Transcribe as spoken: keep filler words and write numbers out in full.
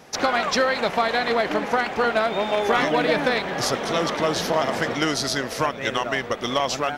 Comment during the fight anyway from Frank Bruno. Frank, what do you think? It's a close, close fight. I think Lewis is in front, you know what I mean? But the last round...